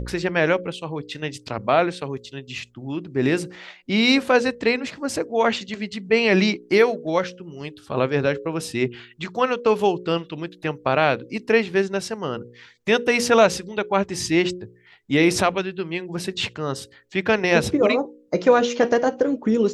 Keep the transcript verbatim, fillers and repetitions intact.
que seja melhor para sua rotina de trabalho, sua rotina de estudo, beleza? E fazer treinos que você gosta, dividir bem ali. Eu gosto muito, falar a verdade para você, de quando eu estou voltando, estou muito tempo parado, e três vezes na semana. Tenta ir, sei lá, segunda, quarta e sexta, e aí sábado e domingo você descansa. Fica nessa. O pior Por... é que eu acho que até tá tranquilo